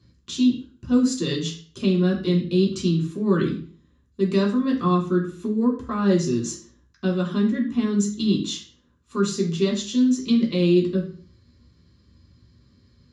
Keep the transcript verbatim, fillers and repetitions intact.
Cheap postage came up in eighteen forty. The government offered four prizes of a hundred pounds each for suggestions in aid of